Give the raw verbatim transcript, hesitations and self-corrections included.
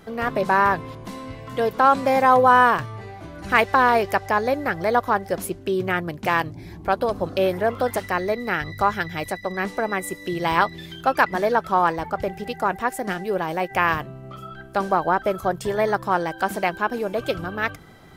ข้างหน้าไปบ้างโดยต้อมได้เล่าว่าหายไปกับการเล่นหนังเล่นละครเกือบสิบปีนานเหมือนกันเพราะตัวผมเองเริ่มต้นจากการเล่นหนังก็ห่างหายจากตรงนั้นประมาณสิบปีแล้วก็กลับมาเล่นละครแล้วก็เป็นพิธีกรภาคสนามอยู่หลายรายการต้องบอกว่าเป็นคนที่เล่นละครและก็แสดงภาพยนตร์ได้เก่งมากๆ